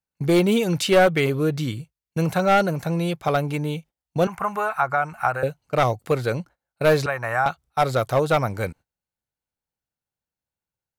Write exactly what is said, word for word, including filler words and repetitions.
बेनि ओंथिया बेबो दि नोंथाङा नोंथांनि फालांगिनि मोनफ्रोमबो आगान आरो ग्राहकफोरजों रायज्लायनाया आरजाथाव जानांगोन।